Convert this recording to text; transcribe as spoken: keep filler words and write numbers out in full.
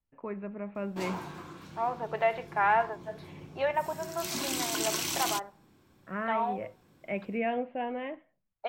coisa pra fazer. Nossa, cuidar de casa, sabe? E eu ainda cuido dos meus filhos ainda, dá muito trabalho. Ai, Então, é, é criança, né?